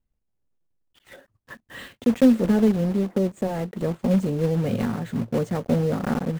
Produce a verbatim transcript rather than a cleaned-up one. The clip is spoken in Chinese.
就政府它的营地会在比较风景优美啊，什么国家公园啊，